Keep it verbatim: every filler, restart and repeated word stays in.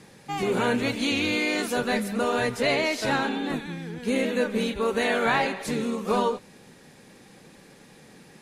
Two hundred years of exploitation. Give the people their right to vote.